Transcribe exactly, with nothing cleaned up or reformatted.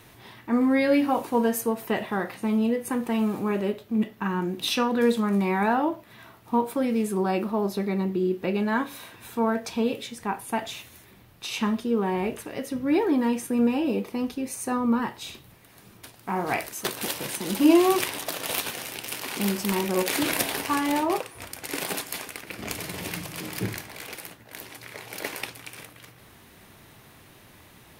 I'm really hopeful this will fit her because I needed something where the um, shoulders were narrow. Hopefully these leg holes are going to be big enough for Tate. She's got such chunky legs. It's really nicely made. Thank you so much. All right, so put this in here into my little piece pile.